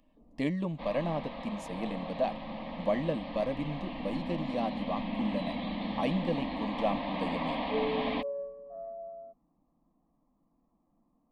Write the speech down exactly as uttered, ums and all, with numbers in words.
தெள்ளும் பரநாதத்தின் செயல் என்பதால் வள்ளல் பரவிந்து வைகரியாதி வாக்குள்ளன ஐங்கலை கொன்றாம் உதயமே.